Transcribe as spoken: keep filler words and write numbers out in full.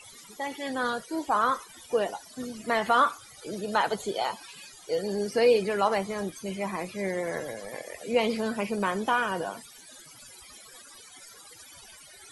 但是呢，租房贵了，买房你买不起，嗯，所以就老百姓其实还是怨声还是蛮大的。